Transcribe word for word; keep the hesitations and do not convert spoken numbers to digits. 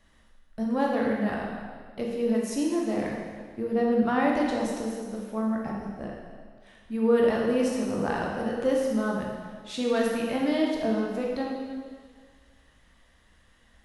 And whether or no, if you had seen her there, you would have admired the justice of the former epithet. You would at least have allowed that at this moment she was the image of a victim